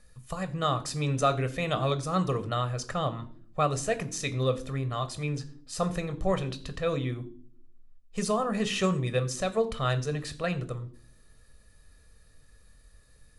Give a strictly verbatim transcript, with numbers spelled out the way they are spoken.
Five knocks means Agrafena Alexandrovna has come, while the second signal of three knocks means something important to tell you. His Honor has shown me them several times and explained them.